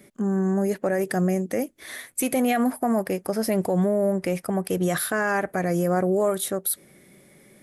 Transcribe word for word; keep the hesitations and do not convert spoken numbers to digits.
mm, muy esporádicamente. Sí teníamos como que cosas en común, que es como que viajar para llevar workshops